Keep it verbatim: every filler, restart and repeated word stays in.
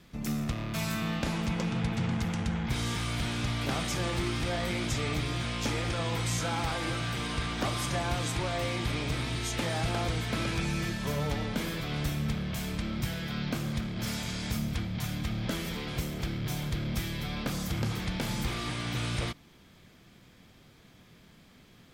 Contemplating genocide, upstairs waiting, scared of people.